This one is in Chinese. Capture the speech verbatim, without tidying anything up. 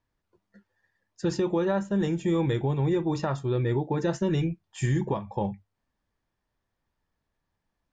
这些国家森林均由美国农业部下属的美国国家森林局管控。